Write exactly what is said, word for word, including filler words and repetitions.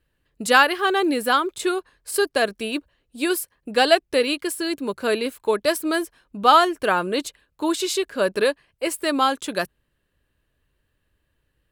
جارحانہ نظام چھُ سُہ ترتیٖب یُس غلط طریقہٕ سۭتۍ مُخٲلف کورٹس منٛز بال تراونٕچ کوٗششہِ خٲطرٕ استعمال چھُ گژھان۔